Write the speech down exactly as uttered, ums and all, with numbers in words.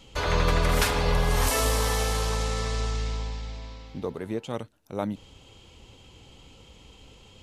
Dobry wieczór, Lami.